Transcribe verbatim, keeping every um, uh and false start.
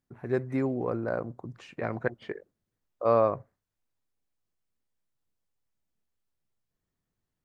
الحاجات دي، ولا ما كنتش يعني ما كانش؟ اه.